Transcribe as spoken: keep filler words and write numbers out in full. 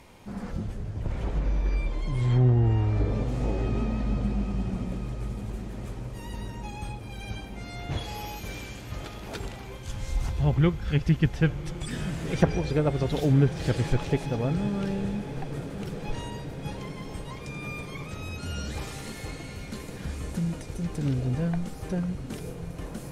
Oh, Glück, richtig getippt. Ich habe sogar gesagt, oh Mist, ich habe mich verklickt, aber nein. Dun, dun, dun, dun, dun, dun.